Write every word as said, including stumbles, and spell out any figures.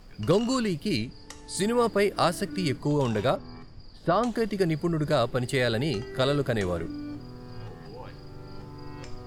గంగూలీకి సినిమాపై ఆసక్తి ఎక్కువ ఉండగా సాంకేతిక నిపుణుడిగా పనిచేయాలని కలలు కనేవారు.